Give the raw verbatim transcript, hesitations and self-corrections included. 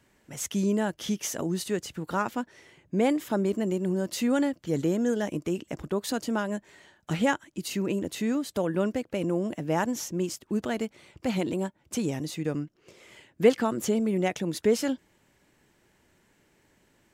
maskiner, kiks og udstyr til biografer, men fra midten af nitten tyverne bliver lægemidler en del af produktsortimentet, og her i tyve enogtyve står Lundbeck bag nogle af verdens mest udbredte behandlinger til hjernesygdomme. Velkommen til Millionærklubben Special.